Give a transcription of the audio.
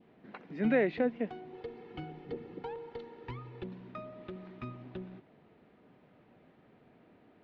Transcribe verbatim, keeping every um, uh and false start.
जिंदा है शायद क्या?